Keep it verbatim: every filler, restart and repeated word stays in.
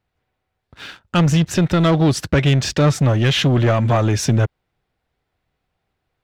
Am siebzehnten August beginnt das neue Schuljahr am Wallis in der